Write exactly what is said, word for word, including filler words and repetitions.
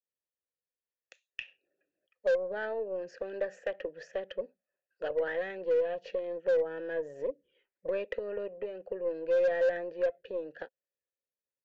Obubaawo bunsonda ssatu busatu nga bwa langi eya kyenvu ow'amazzi bwetooloddwa enkulungo eya langi ya ppinka.